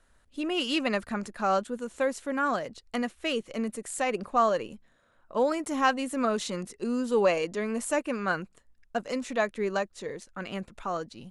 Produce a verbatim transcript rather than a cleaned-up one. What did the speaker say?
He may even have come to college with a thirst for knowledge and a faith in its exciting quality, only to have these emotions ooze away during the second month of introductory lectures on anthropology.